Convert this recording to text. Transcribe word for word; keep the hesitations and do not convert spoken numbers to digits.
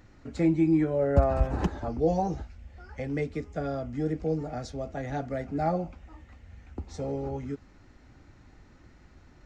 Changing your uh, wall and make it uh, beautiful as what I have right now. So you